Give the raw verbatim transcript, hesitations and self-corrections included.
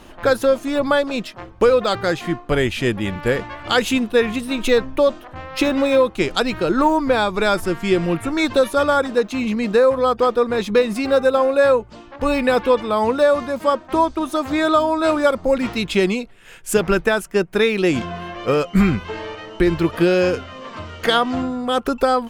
ca să fie mai mici. Păi eu dacă aș fi președinte, aș interzice tot ce nu e ok. Adică lumea vrea să fie mulțumită, salarii de cinci mii de euro la toată lumea și benzină de la un leu, pâinea tot la un leu, de fapt totul să fie la un leu, iar politicienii să plătească trei lei. Uh, pentru că cam atâta